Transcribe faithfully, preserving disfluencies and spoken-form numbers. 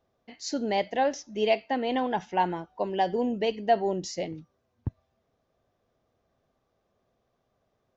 sotmetre'ls directament a una flama, com la d'un bec de Bunsen.